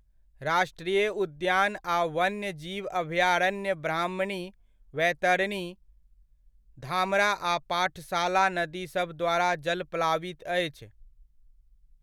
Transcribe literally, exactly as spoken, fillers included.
राष्ट्रीय उद्यान आ वन्यजीव अभयारण्य ब्राह्मणी, वैतरणी, धामरा आ पाठशाला नदीसभ द्वारा जलप्लावित अछि।